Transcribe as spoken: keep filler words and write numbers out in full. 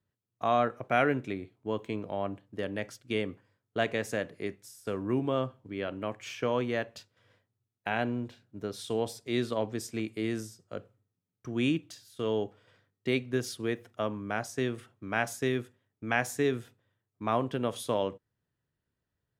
are apparently working on their next game. Like I said, it's a rumor. We are not sure yet. And the source is obviously is a tweet. So take this with a massive, massive, massive mountain of salt.